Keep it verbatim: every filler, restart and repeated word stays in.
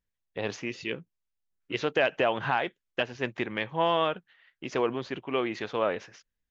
ejercicio, y eso te, da- te da un hype, te hace sentir mejor y se vuelve un círculo vicioso a veces.